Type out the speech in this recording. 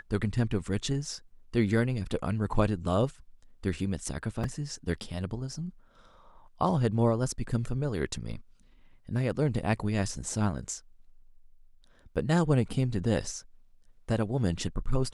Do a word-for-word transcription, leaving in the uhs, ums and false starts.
their contempt of riches, their yearning after unrequited love, their human sacrifices, their cannibalism, all had more or less become familiar to me, and I had learned to acquiesce in silence. But now when it came to this, that a woman should propose